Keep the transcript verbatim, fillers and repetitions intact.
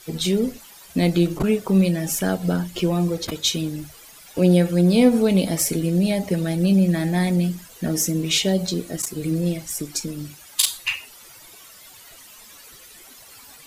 juu na digrii kumi na saba kiwango cha chini. Unyevunyevu ni asilimia themanini na nane na usimbishaji asilimia sitini.